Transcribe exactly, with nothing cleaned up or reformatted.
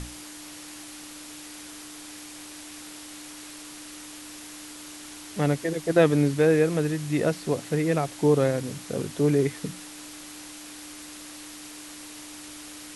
انا كده كده بالنسبه لي ريال مدريد دي اسوأ فريق يلعب كوره، يعني انت بتقول ايه؟